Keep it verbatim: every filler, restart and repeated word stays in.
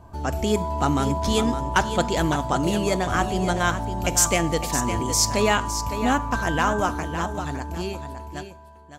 kapatid, pamangkin, at pati ang mga pamilya ng ating mga extended families. Kaya napakalawak at napakalaki